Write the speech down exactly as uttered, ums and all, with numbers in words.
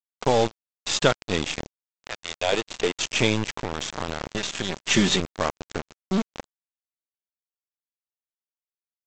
called stagnation, and the United States changed course on our history of choosing profit.